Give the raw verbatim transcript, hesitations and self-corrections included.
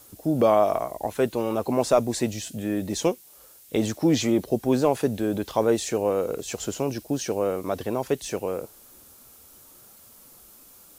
Du coup, bah, en fait, on a commencé à bosser du, de, des sons. Et du coup, je lui ai proposé en fait de, de travailler sur euh, sur ce son, du coup, sur euh, Madrena, en fait, sur euh,